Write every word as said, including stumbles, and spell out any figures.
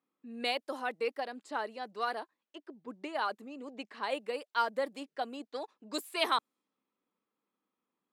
ਮੈਂ ਤੁਹਾਡੇ ਕਰਮਚਾਰੀਆਂ ਦੁਆਰਾ ਇੱਕ ਬੁੱਢੇ ਆਦਮੀ ਨੂੰ ਦਿਖਾਏ ਗਏ ਆਦਰ ਦੀ ਕਮੀ ਤੋਂ ਗੁੱਸੇ ਹਾਂ।